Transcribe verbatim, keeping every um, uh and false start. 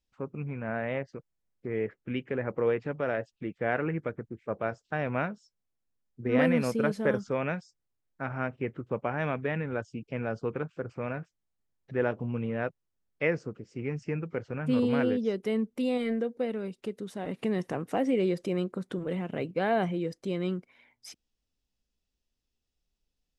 nosotros ni nada de eso. Que explique, les aprovecha para explicarles y para que tus papás además vean Bueno, en sí, o otras sea, personas, ajá, que tus papás además vean en las, en las otras personas de la comunidad eso, que siguen siendo personas sí, normales. yo te entiendo, pero es que tú sabes que no es tan fácil. Ellos tienen costumbres arraigadas, ellos tienen